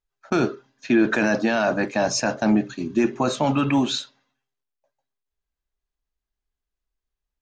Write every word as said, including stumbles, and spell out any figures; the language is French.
Peuh! fit le Canadien avec un certain mépris, des poissons d'eau douce !